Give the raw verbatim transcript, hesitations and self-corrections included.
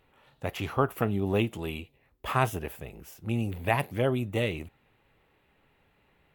that she heard from you lately positive things, meaning that very day